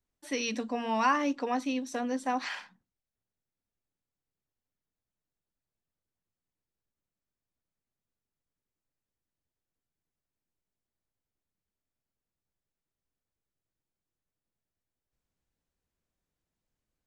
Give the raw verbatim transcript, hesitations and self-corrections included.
Sí, y tú como, ay, ¿cómo así? ¿Usted dónde estaba?